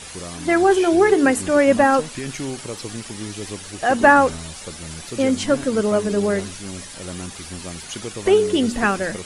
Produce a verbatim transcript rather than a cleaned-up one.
There wasn't a word in my story about... about... and choked a little over the word. Baking powder.